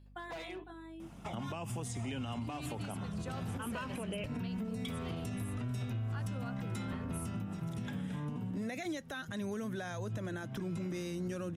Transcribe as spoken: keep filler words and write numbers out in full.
Bye bye. I'm back for Sigliano. I'm back for Kama. I'm back for the. I grew up in Mines. Naganyeta ani wolonvla otamana turungumbe nyoro